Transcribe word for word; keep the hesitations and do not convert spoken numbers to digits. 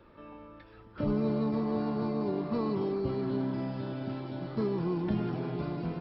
Ooh, ooh, ooh.